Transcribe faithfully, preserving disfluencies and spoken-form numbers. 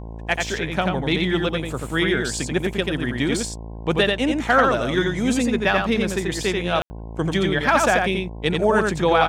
extra income, or maybe you're living for free or significantly reduced, but then in parallel, you're using the down payments that you're saving up from doing your house hacking in order to go out